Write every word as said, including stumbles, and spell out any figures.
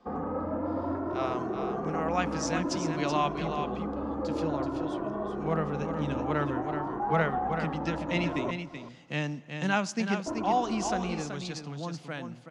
Um, when our life is empty and we allow people to fill our whatever that you know, whatever, whatever, whatever, whatever, it could be different, anything, anything. And and I was thinking, all Esau needed was just one friend.